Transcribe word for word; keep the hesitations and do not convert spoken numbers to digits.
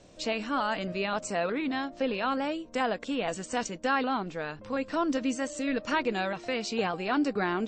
Che ha inviato una filiale della Chiesa Setta di Londra, poi condivisa sulla pagina ufficiale. The underground